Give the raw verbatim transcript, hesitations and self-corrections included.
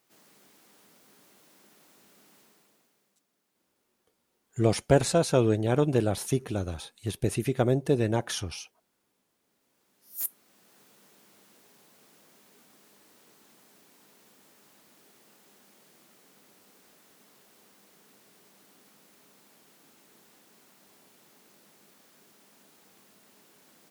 Los persas se adueñaron de las Cícladas y específicamente de Naxos.